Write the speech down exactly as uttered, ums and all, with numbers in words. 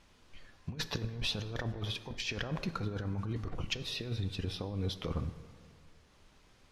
Мы стремимся разработать общие рамки, которые могли бы включать все заинтересованные стороны.